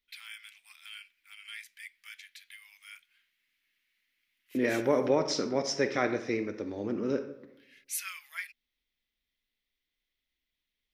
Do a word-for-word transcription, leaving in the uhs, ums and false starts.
time and a lot, on, on a nice big budget to do all that. Yeah, what what's what's the kind of theme at the moment with it? So